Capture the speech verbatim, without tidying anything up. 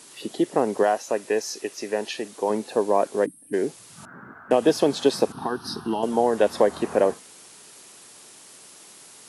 if you keep it on grass like this, it's eventually going to rot right through. Now this one's just a parts lawnmower, that's why I keep it out